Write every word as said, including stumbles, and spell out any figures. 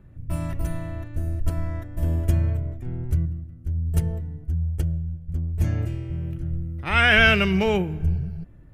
Animal